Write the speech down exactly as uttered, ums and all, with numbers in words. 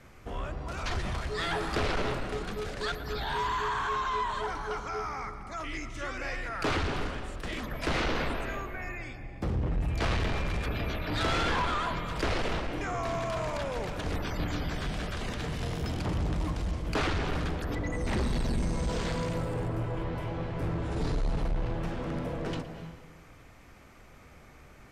Come meet your maker! Too many! No!